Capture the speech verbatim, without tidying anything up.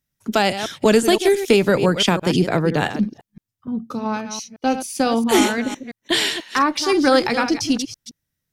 But yeah. What is like your favorite workshop that you've ever done? Oh gosh, that's so hard. Actually, really, I got to teach